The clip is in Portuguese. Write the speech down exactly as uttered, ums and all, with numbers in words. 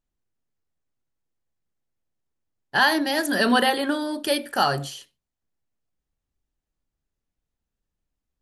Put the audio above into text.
Ah, é mesmo? Eu morei ali no Cape Cod.